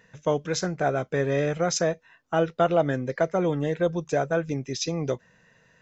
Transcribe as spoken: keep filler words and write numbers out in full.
Fou presentada per E R C al Parlament de Catalunya i rebutjada el vint-i-cinc d'octubre.